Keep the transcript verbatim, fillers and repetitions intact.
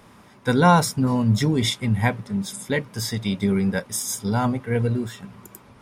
The last known Jewish inhabitants fled the city during the Islamic Revolution.